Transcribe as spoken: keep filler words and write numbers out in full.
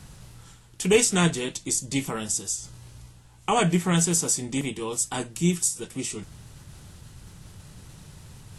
Today's nugget is differences. Our differences as individuals are gifts that we should